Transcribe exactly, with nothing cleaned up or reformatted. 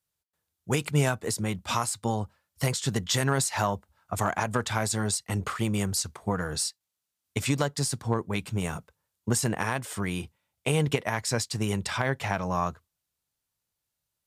Wake Me Up is made possible thanks to the generous help of our advertisers and premium supporters. If you'd like to support Wake Me Up, listen ad-free, and get access to the entire catalog,